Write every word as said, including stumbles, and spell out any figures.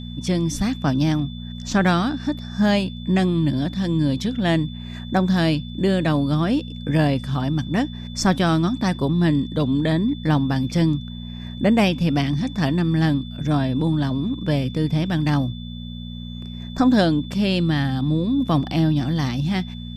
chân sát vào nhau. Sau đó hít hơi, nâng nửa thân người trước lên, đồng thời đưa đầu gối rời khỏi mặt đất, sao cho ngón tay của mình đụng đến lòng bàn chân. Đến đây thì bạn hít thở năm lần rồi buông lỏng về tư thế ban đầu. Thông thường khi mà muốn vòng eo nhỏ lại ha,